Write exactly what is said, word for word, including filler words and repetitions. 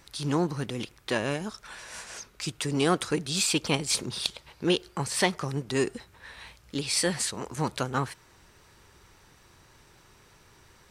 petit nombre de lecteurs qui tenaient entre dix et quinze mille. Mais en cinquante-deux, les saints sont, vont en enfer.